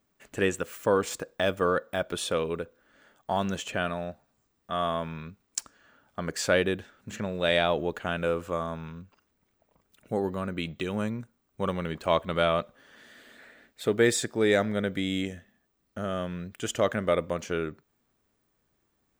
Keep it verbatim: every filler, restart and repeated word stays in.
Today is the first ever episode on this channel. Um, I'm excited. I'm just going to lay out what kind of, um, what we're going to be doing, what I'm going to be talking about. So basically, I'm going to be um, just talking about a bunch of